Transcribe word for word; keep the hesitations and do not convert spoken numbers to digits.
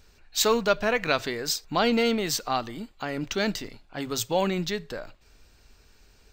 So the paragraph is, my name is Ali, I am twenty. I was born in Jeddah.